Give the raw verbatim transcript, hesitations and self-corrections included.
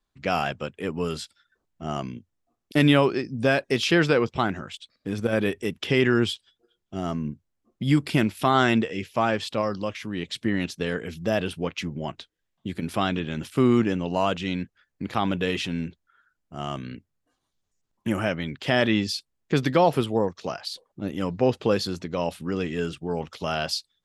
guy, but it was, um, and you know, it, that it shares that with Pinehurst is that it, it caters, um, you can find a five-star luxury experience there if that is what you want. You can find it in the food, in the lodging, accommodation, um, you know, having caddies, because the golf is world class. You know, both places, the golf really is world class.